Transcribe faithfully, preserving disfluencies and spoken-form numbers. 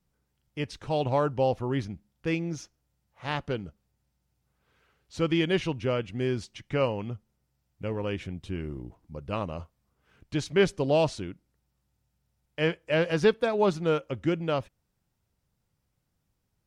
It's called hardball for a reason. Things happen. So the initial judge, Miz Chacon, no relation to Madonna, dismissed the lawsuit as if that wasn't a, a good enough